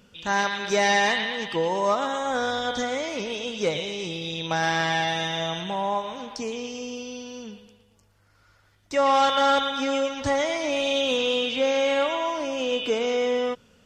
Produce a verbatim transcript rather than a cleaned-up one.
tham gian của thế vậy mà món chi, cho nên dương thế réo kêu